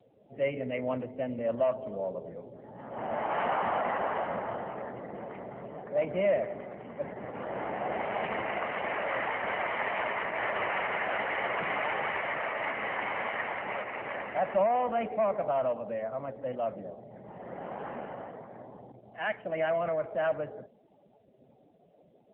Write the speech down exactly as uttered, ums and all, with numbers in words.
State, and they want to send their love to all of you. They did. That's all they talk about over there, how much they love you. Actually, I want to establish